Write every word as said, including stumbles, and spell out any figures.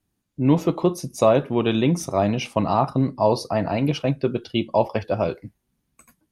Nur für kurze Zeit wurde linksrheinisch von Aachen aus ein eingeschränkter Betrieb aufrechterhalten.